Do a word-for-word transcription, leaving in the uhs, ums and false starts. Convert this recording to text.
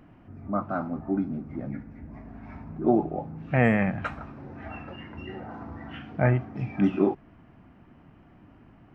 Matamos puri ni dia ni. Oh. Eh. Ai. Ni oh.